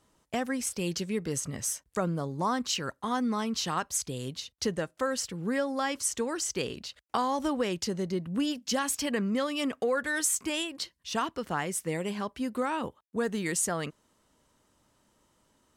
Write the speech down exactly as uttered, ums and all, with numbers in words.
Every stage of your business, from the launch your online shop stage to the first real-life store stage, all the way to the did we just hit a million orders stage. Shopify's there to help you grow. Whether you're selling